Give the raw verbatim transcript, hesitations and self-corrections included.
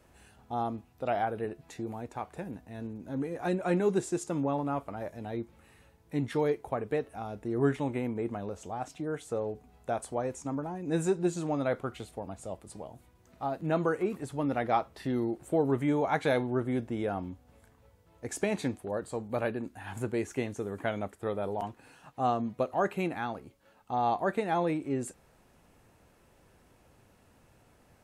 um, that I added it to my top ten. And I mean, I, I know the system well enough, and I and I enjoy it quite a bit. Uh, the original game made my list last year, so that's why it's number nine. This is, this is one that I purchased for myself as well. Uh, number eight is one that I got to for review. Actually, I reviewed the um, expansion for it, so but I didn't have the base game, so they were kind enough to throw that along. Um, but Arcane Alley. Uh, Arcane Alley is